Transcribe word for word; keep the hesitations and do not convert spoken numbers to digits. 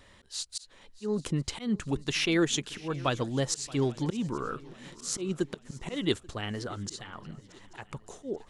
ill-content with the share secured by the less skilled laborer, say that the competitive plan is unsound. At the core,